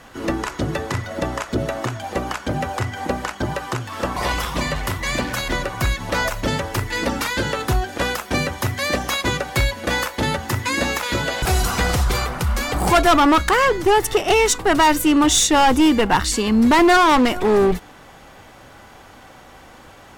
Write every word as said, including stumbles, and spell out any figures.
خدا به ما قلب داد که عشق بورزیم و شادی ببخشیم به نام او.